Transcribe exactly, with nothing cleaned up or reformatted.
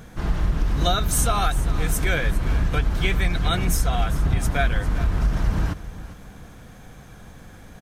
Love sought is good, but given unsought is better.